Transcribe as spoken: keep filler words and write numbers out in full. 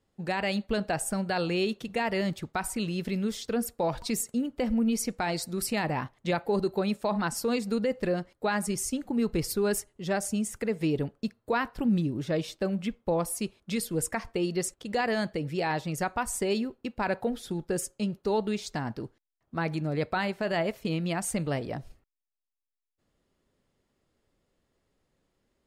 Lugar a implantação da lei que garante o passe livre nos transportes intermunicipais do Ceará. De acordo com informações do Detran, quase cinco mil pessoas já se inscreveram e quatro mil já estão de posse de suas carteiras que garantem viagens a passeio e para consultas em todo o estado. Magnólia Paiva, da F M Assembleia.